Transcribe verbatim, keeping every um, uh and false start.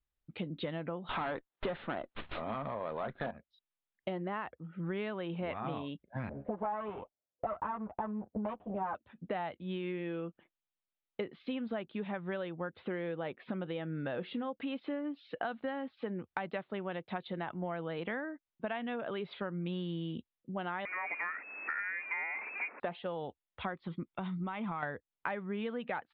congenital heart difference. Oh, I like that. And that really hit wow. me because I, I'm, I'm making up that you. It seems like you have really worked through like some of the emotional pieces of this, and I definitely want to touch on that more later. But I know, at least for me, when I special parts of, of my heart, I really got